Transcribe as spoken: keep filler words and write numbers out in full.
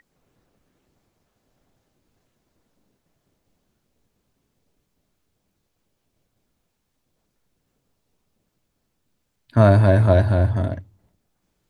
はいはいはいはいはい。